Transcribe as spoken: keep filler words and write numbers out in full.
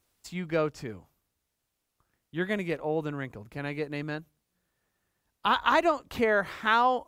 you go to, you're going to get old and wrinkled. Can I get an amen? I, I don't care how